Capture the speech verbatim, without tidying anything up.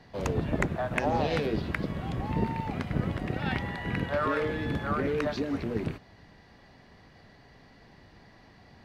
And hold. Very, very, very gently.